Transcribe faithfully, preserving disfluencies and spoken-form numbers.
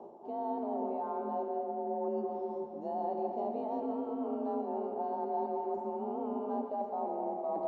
كانوا يعملون ذلك بأنهم آمنوا ثم كفروا